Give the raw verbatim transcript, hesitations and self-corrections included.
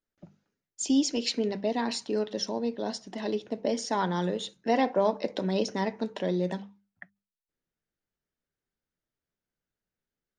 Siis võiks minna perearsti juurde sooviga lasta teha lihtne P S A-analüüs, vereproov, et oma eesnääret kontrollida.